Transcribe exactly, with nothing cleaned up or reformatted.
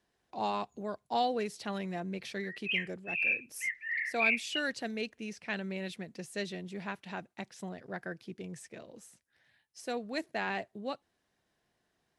uh, we're always telling them, make sure you're keeping good records. So I'm sure to make these kind of management decisions, you have to have excellent record keeping skills. So with that, what